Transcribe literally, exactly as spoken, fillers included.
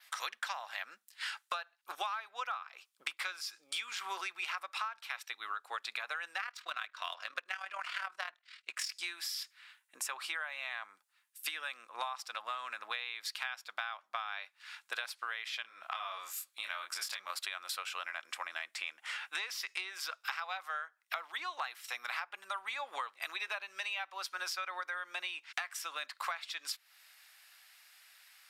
could call him, but why would I? Because usually we have a podcast that we record together, and that's when I call him, but now I don't have that excuse, and so here I am, feeling lost and alone in the waves cast about by the desperation of, you know, existing mostly on the social internet in twenty nineteen. This is, however, a real-life thing that happened in the real world, and we did that in Minneapolis, Minnesota, where there were many excellent questions.